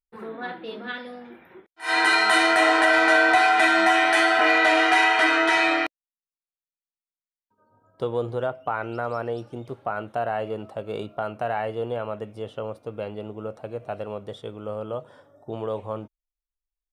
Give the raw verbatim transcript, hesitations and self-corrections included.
প্রভাতে ভানু তো বন্ধুরা পান্না মানেই কিন্তু পান্তার আয়োজন থাকে। এই পান্তার আয়োজনে আমাদের যে সমস্ত ব্যঞ্জনগুলো থাকে তাদের মধ্যে সেগুলো হলো কুমড়ো ঘন্ট,